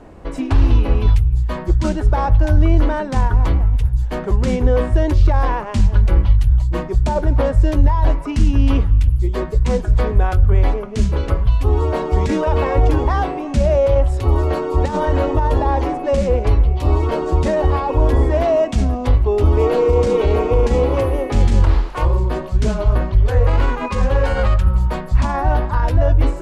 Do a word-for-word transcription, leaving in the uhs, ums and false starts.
You put a sparkle in my life, come rain or sunshine. With your bubbling personality, you're the answer to my prayer. Through you I found true happiness. Now I know my life is blessed. So girl, I won't settle for less. Oh, young lady, how I love you so.